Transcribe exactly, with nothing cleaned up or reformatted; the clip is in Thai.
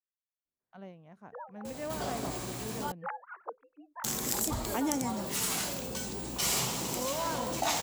อะไรอย่างเงี้ยค่ะ มันไม่ได้ว่าอะไรหรอก อยู่ที่เดิน 아니, 아니, 아니.